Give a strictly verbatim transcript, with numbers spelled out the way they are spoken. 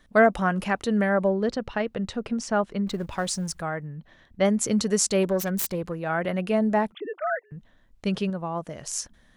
Whereupon Captain Marable lit a pipe and took himself into the parson's garden, thence into the stables and stable-yard, and again back to the garden, thinking of all this.